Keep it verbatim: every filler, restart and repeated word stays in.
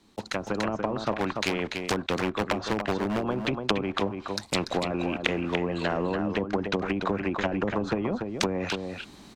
que hacer una pausa porque Puerto Rico pasó por un momento histórico en cual el gobernador de Puerto Rico, Ricardo Rosselló, pues